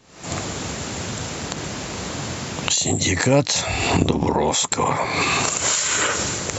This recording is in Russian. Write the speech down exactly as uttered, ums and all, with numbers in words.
Синдикат Дубровского.